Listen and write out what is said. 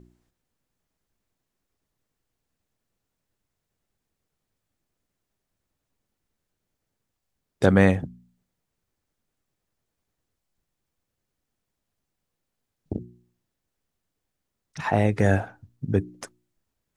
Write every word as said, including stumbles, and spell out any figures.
تمام. حاجة بت